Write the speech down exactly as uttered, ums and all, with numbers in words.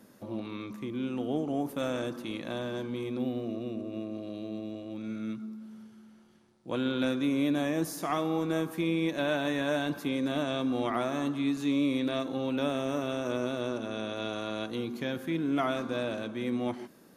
هم في الغرفات آمنون والذين يسعون في آياتنا معاجزين أولئك في العذاب محضرون